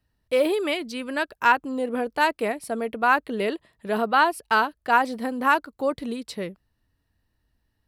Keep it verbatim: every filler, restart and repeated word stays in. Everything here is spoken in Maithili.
एहिमे जीवनक आत्मनिर्भरताकेँ समेटबाक लेल रहबास आ काज धंधाक कोठली छै।